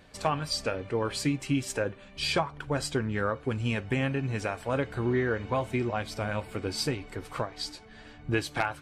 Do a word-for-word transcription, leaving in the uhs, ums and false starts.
Thomas Stud, or C T Stud, shocked Western Europe when he abandoned his athletic career and wealthy lifestyle for the sake of Christ. This path